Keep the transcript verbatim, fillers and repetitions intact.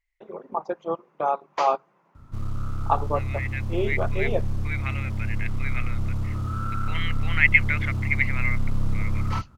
মাছের ঝোল, ডাল, ভাত, আলু ভর্তা, এই এই আর খুবই ভালো ব্যাপার, এটা খুবই ভালো ব্যাপার। কোন কোন আইটেমটা সবথেকে বেশি ভালো লাগলো?